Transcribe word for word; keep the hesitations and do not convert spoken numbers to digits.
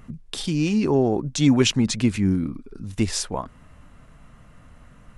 key, or do you wish me to give you this one?